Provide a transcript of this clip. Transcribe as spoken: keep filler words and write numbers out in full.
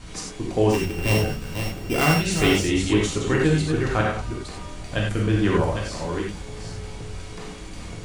Pausing here, the Army's faces which the Britons could type and familiarise our